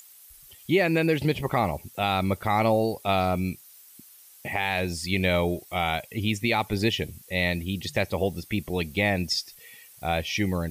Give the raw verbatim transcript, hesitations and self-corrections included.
Yeah, and then there's Mitch McConnell. Uh, McConnell um, has, you know, uh, he's the opposition, and he just has to hold his people against uh, Schumer